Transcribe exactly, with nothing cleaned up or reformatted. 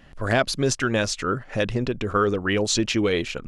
Perhaps Mister Nestor had hinted to her the real situation.